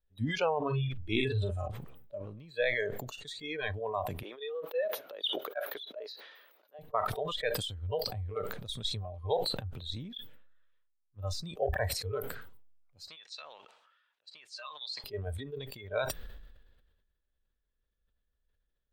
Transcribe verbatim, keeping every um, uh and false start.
duurzame manier beter in zijn vel voelen. Dat wil niet zeggen koekjes geven en gewoon laten gamen de hele tijd. Dat is ook even... Dat is, ik maak het onderscheid tussen genot en geluk. Dat is misschien wel genot en plezier, maar dat is niet oprecht geluk. Dat is niet hetzelfde. Dat is niet hetzelfde als een keer met vrienden een keer uit...